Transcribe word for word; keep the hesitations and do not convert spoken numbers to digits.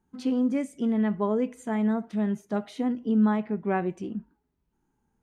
Changes in anabolic signal transduction in microgravity.